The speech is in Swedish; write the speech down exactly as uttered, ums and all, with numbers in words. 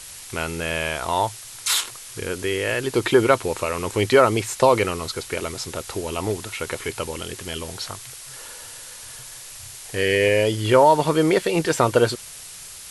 Men eh, ja, det, det är lite att klura på för dem. De får inte göra misstagen om de ska spela med sånt här tålamod och försöka flytta bollen lite mer långsamt. Eh, ja, vad har vi mer för intressanta resultat?